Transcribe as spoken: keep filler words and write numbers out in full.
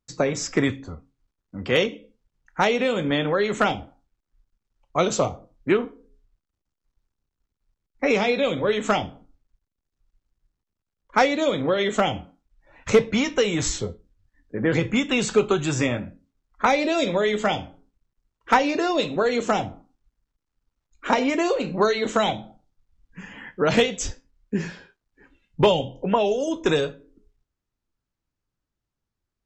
está escrito, ok? How you doing, man? Where are you from? Olha só, viu? Hey, how you doing? Where are you from? How you doing? Where are you from? Repita isso, entendeu? Repita isso que eu estou dizendo. How you doing? Where are you from? How you doing? Where are you from? How you doing? Where are you from? Right? Bom, uma outra